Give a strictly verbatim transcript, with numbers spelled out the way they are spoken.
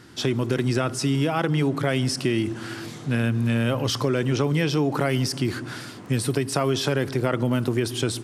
Modernizacji armii ukraińskiej, o szkoleniu żołnierzy ukraińskich, więc tutaj cały szereg tych argumentów jest przez